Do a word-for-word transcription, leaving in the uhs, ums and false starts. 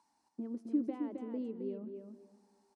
It was too bad to leave you.